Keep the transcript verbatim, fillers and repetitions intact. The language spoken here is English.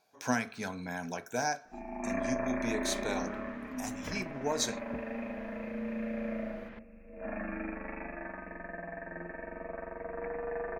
prank young man like that, and you will be expelled. And he wasn't.